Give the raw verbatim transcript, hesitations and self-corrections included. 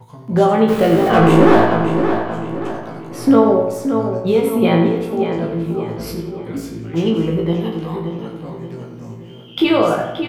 கவனித்தல் அப்படின்னா snow snow S N நீ விழுகுதல் cure